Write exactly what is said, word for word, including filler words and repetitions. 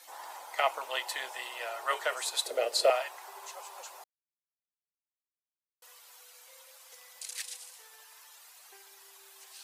comparably to the uh, row cover system outside.